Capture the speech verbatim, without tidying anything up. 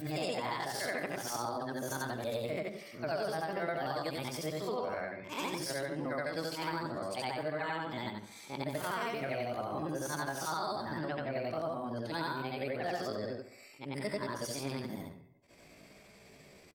Yeah, certain Solomon the son of David arose up in rebellion against his Lord, and certain worthless animals staggered around him, and defied Jeroboam the son of Solomon, no Jeroboam was young and great resolute, and could not sustain him.